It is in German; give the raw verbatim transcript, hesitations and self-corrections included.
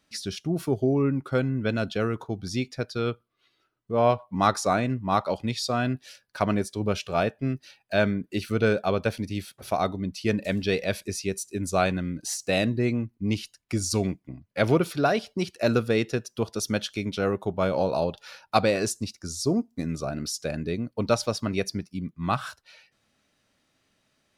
nächste Stufe holen können, wenn er Jericho besiegt hätte. Ja, mag sein, mag auch nicht sein, kann man jetzt drüber streiten. Ähm, ich würde aber definitiv verargumentieren, M J F ist jetzt in seinem Standing nicht gesunken. Er wurde vielleicht nicht elevated durch das Match gegen Jericho bei All Out, aber er ist nicht gesunken in seinem Standing. Und das, was man jetzt mit ihm macht,